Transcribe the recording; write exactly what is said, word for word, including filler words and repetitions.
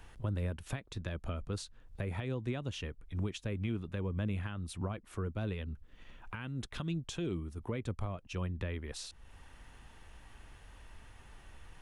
When they had effected their purpose, they hailed the other ship, in which they knew that there were many hands ripe for rebellion, and, coming to, the greater part joined Davies.